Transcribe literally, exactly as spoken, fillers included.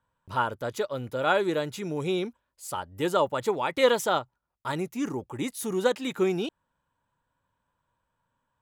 भारताच्या अंतराळवीरांची मोहीम साद्य जावपाचे वाटेर आसा आनी ती रोखडीच सुरू जातली खंय न्ही.